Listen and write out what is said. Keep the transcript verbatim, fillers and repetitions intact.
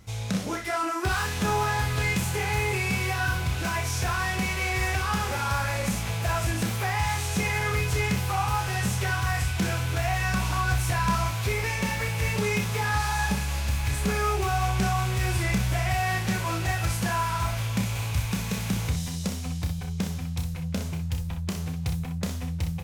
We're gonna rock the Wembley Stadium, lights shining in our eyes. Thousands of fans cheer, reaching for the skies. We'll play our hearts out, giving everything we've got. 'Cause we're a world-known music band that will never stop.